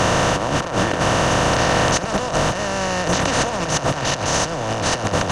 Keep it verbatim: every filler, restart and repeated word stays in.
É um prazer. Senador, é, de que forma essa taxação anunciada por